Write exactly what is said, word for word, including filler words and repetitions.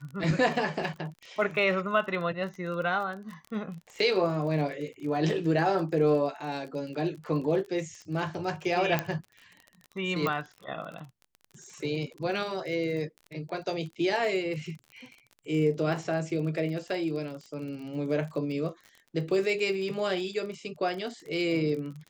Porque esos matrimonios sí duraban. Sí, bueno, bueno igual duraban, pero uh, con, con golpes más, más que ahora. Sí, sí, más que ahora. Sí, bueno, eh, en cuanto a mis tías, eh, eh, todas han sido muy cariñosas y bueno, son muy buenas conmigo. Después de que vivimos ahí, yo a mis cinco años, eh,